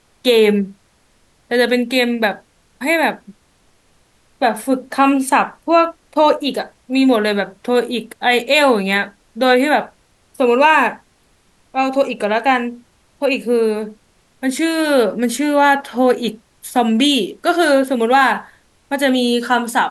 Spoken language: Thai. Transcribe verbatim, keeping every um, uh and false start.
เกมแต่จะเป็นเกมแบบให้แบบแบบฝึกคำศัพท์พวกโทอีกอ่ะมีหมดเลยแบบโทอีกไอเอลอย่างเงี้ยโดยที่แบบสมมุติว่าเราโทอีกก่อนแล้วกันโทอีกคือมันชื่อมันชื่อว่าโทอีกซอมบี้ก็คือสมมุติว่ามันจะมีคำศัพท์